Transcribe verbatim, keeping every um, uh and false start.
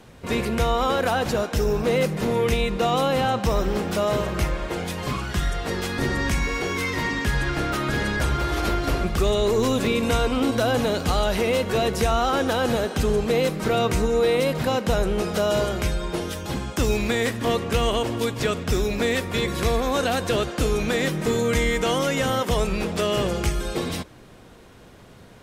विघ्नराज तुमे पुणी दयावंत गौरी नंदन आहे गजानन तुमे प्रभु एकदंत तुमे अग्रह पूज्य तुमे विघ्नराज तुमे पुणी दयावंत।